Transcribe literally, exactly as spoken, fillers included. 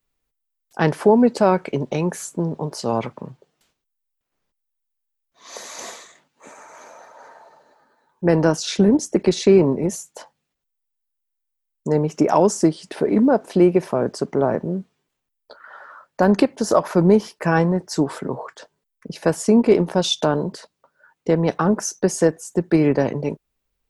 Ein Vormittag in Ängsten und Sorgen. Wenn das Schlimmste geschehen ist, nämlich die Aussicht, für immer pflegefrei zu bleiben, dann gibt es auch für mich keine Zuflucht. Ich versinke im Verstand, der mir angstbesetzte Bilder in den